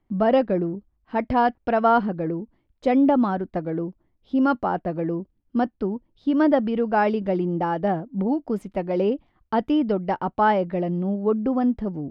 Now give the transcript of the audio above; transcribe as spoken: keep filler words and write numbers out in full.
ಬರಗಳು, ಹಠಾತ್ ಪ್ರವಾಹಗಳು, ಚಂಡಮಾರುತಗಳು, ಹಿಮಪಾತಗಳು ಮತ್ತು ಹಿಮದ ಬಿರುಗಾಳಿಗಳಿಂದಾದ ಭೂಕುಸಿತಗಳೇ ಅತಿ ದೊಡ್ಡ ಅಪಾಯಗಳನ್ನು ಒಡ್ಡುವಂಥವು.